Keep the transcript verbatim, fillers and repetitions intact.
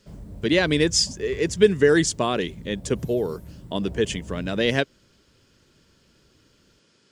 But, yeah, I mean, it's it's been very spotty and to poor on the pitching front. Now, they have